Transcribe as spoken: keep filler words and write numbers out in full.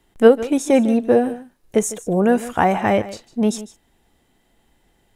Wirkliche Liebe ist ohne Freiheit nicht